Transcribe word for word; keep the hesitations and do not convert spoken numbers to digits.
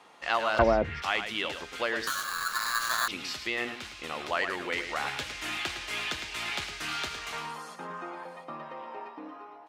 L S, ideal for players spin in a lighter weight racket.